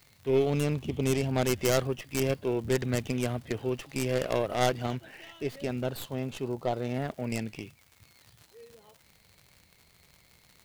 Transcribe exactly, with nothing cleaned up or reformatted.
तो ओनियन की पनीरी हमारी तैयार हो चुकी है। तो बेड मेकिंग यहाँ पे हो चुकी है और आज हम इसके अंदर सोइंग शुरू कर रहे हैं ओनियन की।